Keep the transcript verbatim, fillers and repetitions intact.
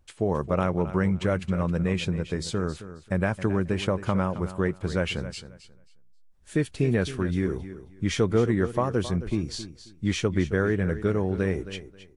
For but I will bring judgment on the nation that they serve, and afterward they shall come out with great possessions. fifteen As for you, you shall go to your fathers in peace, you shall be buried in a good old age.